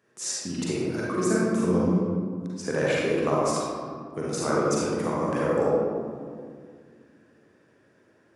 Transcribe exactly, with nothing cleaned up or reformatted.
"It's eating a chrysanthemum," said Ashley at last, when the silence had become unbearable.